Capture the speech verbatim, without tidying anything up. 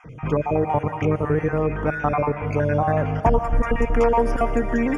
Don't worry about that. All pretty girls have to be